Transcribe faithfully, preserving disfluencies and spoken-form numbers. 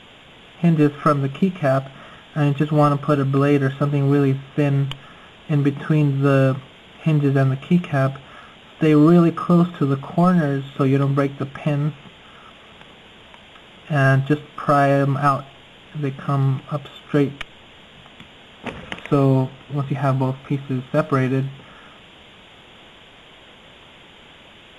hinges from the keycap, and I just want to put a blade or something really thin in between the hinges and the keycap. Stay really close to the corners so you don't break the pins, and just pry them out. They come up straight. So once you have both pieces separated,